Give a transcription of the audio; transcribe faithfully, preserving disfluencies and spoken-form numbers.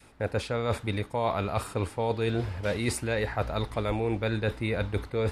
نتشرف بلقاء الأخ الفاضل رئيس لائحة القلمون بلدتي الدكتور